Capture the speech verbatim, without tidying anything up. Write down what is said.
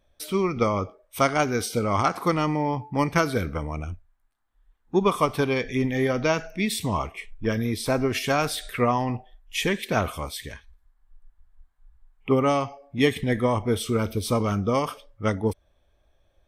دستور داد فقط استراحت کنم و منتظر بمانم. او به خاطر این عیادت بیست مارک یعنی صد و شصت کراون چک درخواست کرد. دورا یک نگاه به صورت حساب انداخت و گفت